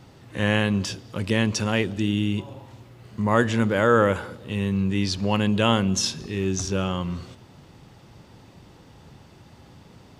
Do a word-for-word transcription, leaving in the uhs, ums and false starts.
And again, tonight, the margin of error in these one and dones is um,